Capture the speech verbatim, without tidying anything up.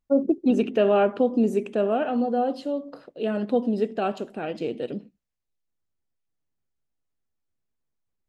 Klasik müzik de var, pop müzik de var ama daha çok yani pop müzik daha çok tercih ederim.